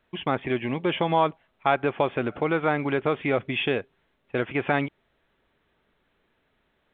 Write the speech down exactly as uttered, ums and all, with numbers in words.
مسیر جنوب به شمال، حد فاصله پل زنگوله تا سیاه پیشه، ترافیک سنگین